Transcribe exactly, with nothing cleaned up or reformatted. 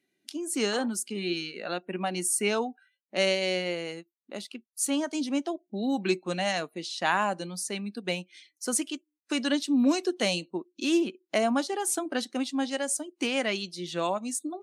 quinze anos que ela permaneceu, é, acho que sem atendimento ao público, né? Fechado, não sei muito bem. Só sei que foi durante muito tempo. E é uma geração, praticamente uma geração inteira aí de jovens, não